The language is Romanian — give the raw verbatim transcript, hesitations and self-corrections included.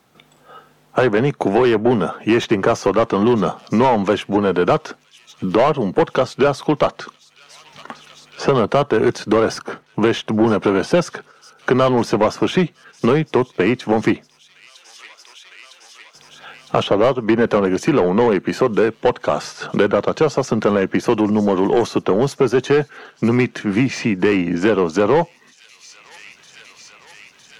Ai venit cu voie bună, ești în casă odată în lună, nu am vești bune de dat, doar un podcast de ascultat. Sănătate îți doresc, vești bune prevestesc, când anul se va sfârși, noi tot pe aici vom fi. Așadar, bine te-am regăsit la un nou episod de podcast. De data aceasta suntem la episodul numărul o sută unsprezece, numit V C Day zero zero.